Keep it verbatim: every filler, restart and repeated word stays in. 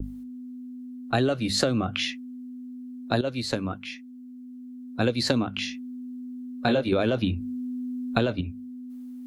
I love you so much. I love you so much. I love you so much. I love you, I love you. I love you.